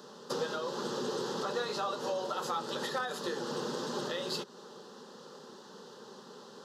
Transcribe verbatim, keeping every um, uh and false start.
ook. Maar deze had ik bijvoorbeeld afhankelijk schuifdeur. En je ziet